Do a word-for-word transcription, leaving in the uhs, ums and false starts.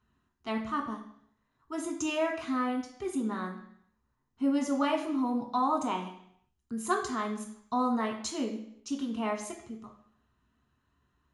Their papa was a dear, kind, busy man who was away from home all day and sometimes all night too, taking care of sick people.